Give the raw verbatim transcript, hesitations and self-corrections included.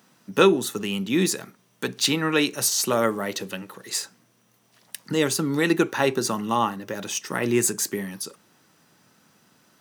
bills for the end user, but generally a slower rate of increase. There are some really good papers online about Australia's experience